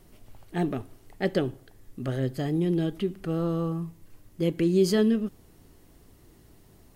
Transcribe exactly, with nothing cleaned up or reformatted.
Ah bon, attends. Bretagne n'as-tu pas des paysannes?